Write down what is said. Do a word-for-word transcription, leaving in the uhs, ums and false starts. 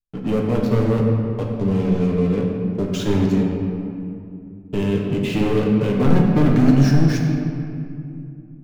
Yapay sarma aklıma geliyor böyle. Çok sevdiğim. Ee, iki, ben hep böyle büyü düşünmüştüm.